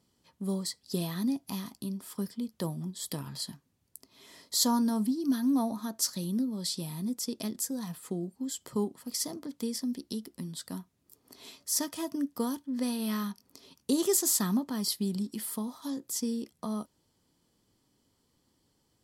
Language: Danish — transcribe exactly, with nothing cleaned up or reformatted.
Vores hjerne er en frygtelig doven størrelse. Så når vi i mange år har trænet vores hjerne til altid at have fokus på for eksempel det, som vi ikke ønsker, så kan den godt være ikke så samarbejdsvillig i forhold til at